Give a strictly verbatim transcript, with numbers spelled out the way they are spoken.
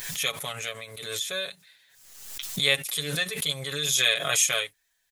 Japoncam İngilizce. Yetkili dedik, İngilizce aşağı